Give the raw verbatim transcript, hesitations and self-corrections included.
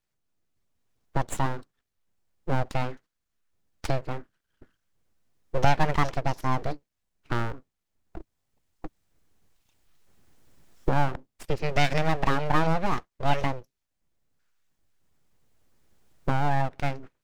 अच्छा ओके ठीक है, देखो निकाल के पैसा अभी। हाँ किसी देखने में ब्राउन ब्राउन होगा गोल्डन। ओके